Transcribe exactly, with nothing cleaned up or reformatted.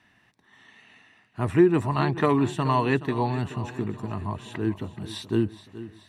Han flydde från anklagelsen av rättegången som skulle kunna ha slutat med stup.